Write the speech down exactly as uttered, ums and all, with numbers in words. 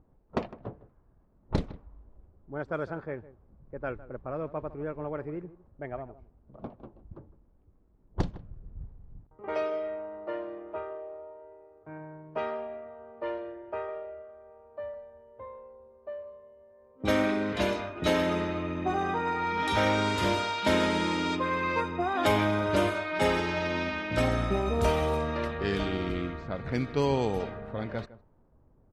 Buenas tardes, Ángel. ¿Qué tal? ¿Preparado para patrullar con la Guardia Civil? Venga, vamos. El sargento Fran Castillo